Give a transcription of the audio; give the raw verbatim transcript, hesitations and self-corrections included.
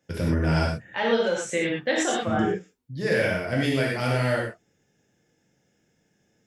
with them or not. I love those too. They're so Yeah. fun. Yeah, I mean, like, on our